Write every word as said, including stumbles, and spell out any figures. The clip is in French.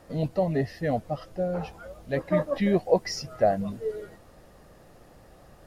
ont en effet en partage la culture occitane.